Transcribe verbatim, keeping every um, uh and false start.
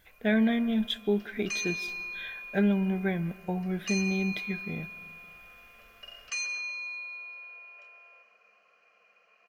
There are no notable craters along the rim or within the interior.